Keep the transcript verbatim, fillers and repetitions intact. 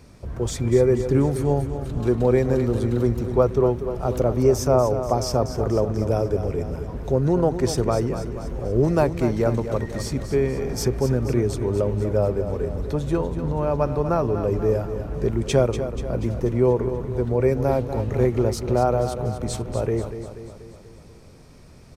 Posibilidad del triunfo de Morena en dos mil veinticuatro atraviesa o pasa por la unidad de Morena. Con uno que se vaya o una que ya no participe, se pone en riesgo la unidad de Morena. Entonces yo no he abandonado la idea de luchar al interior de Morena con reglas claras, con piso parejo.